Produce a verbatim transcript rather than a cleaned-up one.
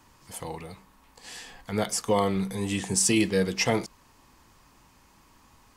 the folder. And that's gone, and you can see there the trans